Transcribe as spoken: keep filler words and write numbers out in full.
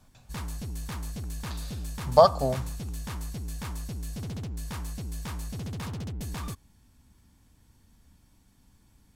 Баку.